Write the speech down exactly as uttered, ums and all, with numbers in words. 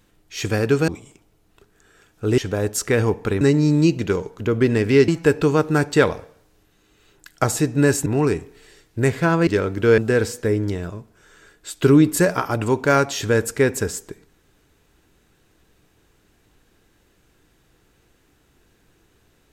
Švédové lid švédského prim není nikdo, kdo by nevěděl tetovat na těla. Asi dnes muly nechávají děl, kdo je der Stejněl, strůjce a advokát švédské cesty.